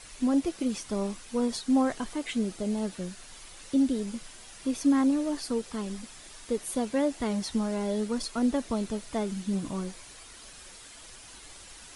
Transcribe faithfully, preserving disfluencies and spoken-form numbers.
Monte Cristo was more affectionate than ever. Indeed, his manner was so kind that several times Morel was on the point of telling him off.